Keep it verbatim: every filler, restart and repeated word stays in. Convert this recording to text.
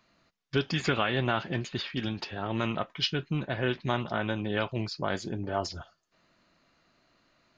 Wird diese Reihe nach endlich vielen Termen abgeschnitten, erhält man eine Näherungsweise Inverse.